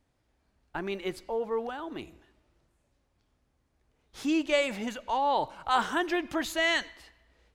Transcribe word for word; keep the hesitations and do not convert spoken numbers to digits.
I mean, it's overwhelming. He gave his all, a hundred percent.